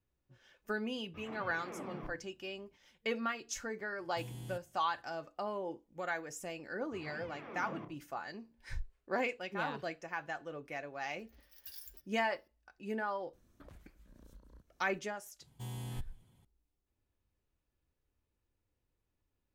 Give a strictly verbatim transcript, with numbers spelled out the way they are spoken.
For me, being around someone partaking, it might trigger like the thought of, oh, what I was saying earlier, like that would be fun, right? Like yeah. I would like to have that little getaway. Yet, you know, I just,